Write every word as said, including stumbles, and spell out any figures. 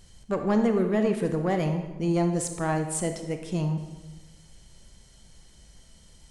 But when they were ready for the wedding, the youngest bride said to the king,